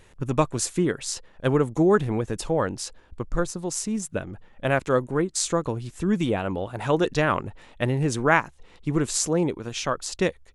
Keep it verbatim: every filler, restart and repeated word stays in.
But the buck was fierce, and would have gored him with its horns, but Perceval seized them, and after a great struggle he threw the animal and held it down, and in his wrath he would have slain it with a sharp stick.